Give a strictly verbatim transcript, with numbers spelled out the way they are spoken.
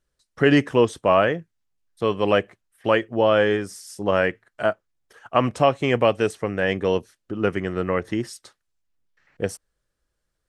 pretty close by. So the like flight wise, like uh, I'm talking about this from the angle of living in the Northeast. It's